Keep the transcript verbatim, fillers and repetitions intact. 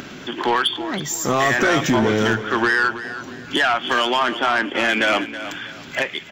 of course. Nice. Oh, and, thank uh, you, man. Your career, yeah, for a long time, and um,